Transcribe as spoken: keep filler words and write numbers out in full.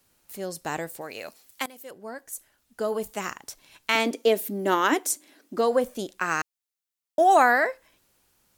feels better for you. And if it works, go with that. And if not, go with the I. Or